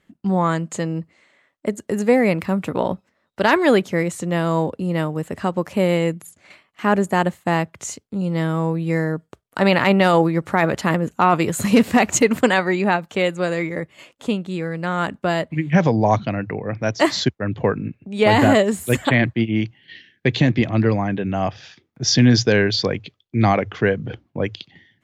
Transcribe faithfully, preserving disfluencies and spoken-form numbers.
want, and it's it's very uncomfortable. But I'm really curious to know, you know, with a couple kids, how does that affect, you know, your, I mean, I know your private time is obviously affected whenever you have kids, whether you're kinky or not, but we have a lock on our door. That's super important. Yes. Like that, they can't be, they can't be underlined enough. As soon as there's like not a crib, like